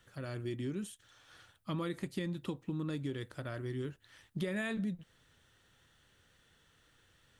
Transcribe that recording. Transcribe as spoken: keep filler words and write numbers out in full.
karar veriyoruz. Amerika kendi toplumuna göre karar veriyor. Genel bir